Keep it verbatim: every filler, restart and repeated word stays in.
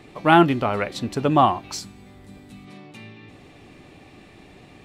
round in direction to the marks.